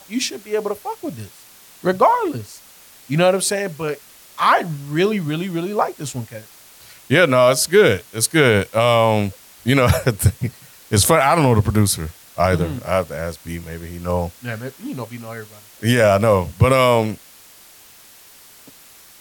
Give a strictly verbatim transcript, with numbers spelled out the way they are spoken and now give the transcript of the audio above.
you should be able to fuck with this, regardless. You know what I'm saying? But I really, really, really like this one, Kev. Yeah, no, it's good. It's good. Um, you know, it's funny. I don't know the producer either. Mm-hmm. I have to ask B. Maybe he know. Yeah, maybe, you know, B know everybody. Yeah, I know. But um,